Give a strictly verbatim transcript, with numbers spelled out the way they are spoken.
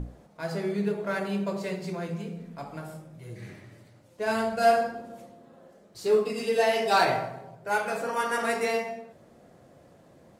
अशा विविध प्राणी पक्ष्यांची माहिती आपणास घ्यायची. त्यानंतर शेवटी दिलेला आहे गाय. तर आपल्या सर्वांना माहिती आहे